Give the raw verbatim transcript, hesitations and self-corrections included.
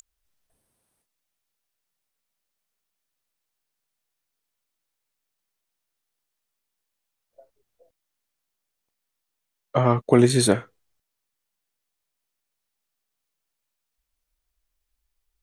Ah, ¿cuál es esa?